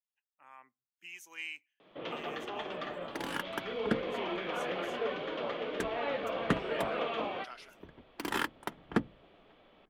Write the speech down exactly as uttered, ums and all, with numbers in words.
Um, Beasley is